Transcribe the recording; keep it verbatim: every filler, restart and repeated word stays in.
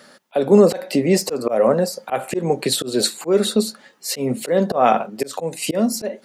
Algunos activistas varones afirman que sus esfuerzos se enfrentan a desconfianza